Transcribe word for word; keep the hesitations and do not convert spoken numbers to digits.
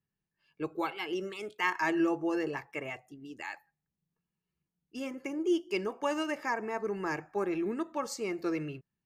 lo cual alimenta al lobo de la creatividad. Y entendí que no puedo dejarme abrumar por el uno por ciento de mi